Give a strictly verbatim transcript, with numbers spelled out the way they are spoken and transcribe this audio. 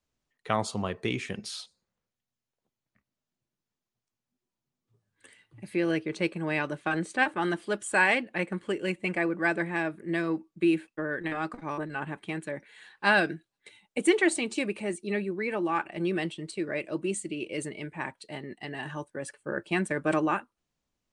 counsel my patients. I feel like you're taking away all the fun stuff. On the flip side, I completely think I would rather have no beef or no alcohol than not have cancer. Um, it's interesting too, because, you know, you read a lot, and you mentioned too, right? Obesity is an impact and, and a health risk for cancer, but a lot